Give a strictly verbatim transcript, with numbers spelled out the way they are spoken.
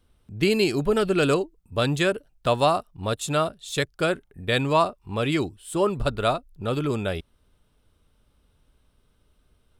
దీని ఉపనదులలో బంజర్, తవా, మచ్నా, శక్కర్, డెన్వా మరియు సోన్భద్ర నదులు ఉన్నాయి.